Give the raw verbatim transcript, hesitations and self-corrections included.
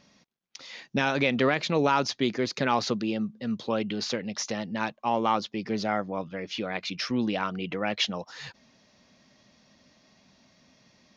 Now, again, directional loudspeakers can also be em employed to a certain extent. Not all loudspeakers are, well, very few are actually truly omnidirectional.